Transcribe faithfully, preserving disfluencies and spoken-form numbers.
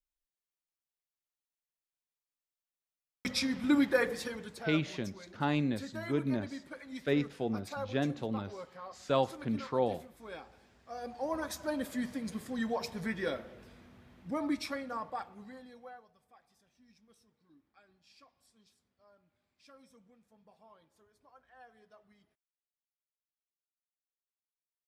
Louis Davis here with a patience, kindness, Today goodness, faithfulness, gentleness, self-control. Um, I want to explain a few things before you watch the video. When we train our back, we're really aware of the fact it's a huge muscle group, and shots and um, shows are won from behind, so it's not an area that we